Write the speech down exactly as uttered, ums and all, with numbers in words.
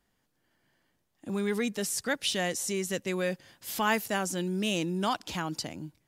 And when we read the scripture, it says that there were five thousand men, not counting